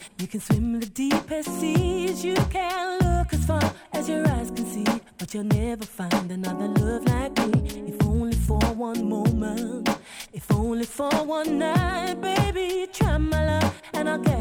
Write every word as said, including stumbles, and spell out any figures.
You can swim the deepest seas, you can look as far as your eyes can see, but you'll never find another love like me. If only for one moment, if only for one night, baby, try my love and I'll get